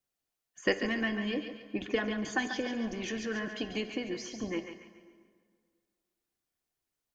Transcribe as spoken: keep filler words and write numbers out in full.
Cette même année, il termine cinquième des Jeux olympiques d'été de Sydney.